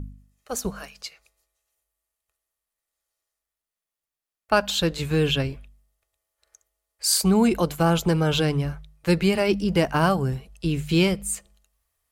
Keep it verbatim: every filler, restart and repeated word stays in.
Posłuchajcie. Patrzeć wyżej. Snuj odważne marzenia, wybieraj ideały i wiedz,